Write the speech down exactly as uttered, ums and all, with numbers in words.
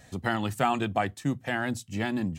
It was apparently founded by two parents, Jen and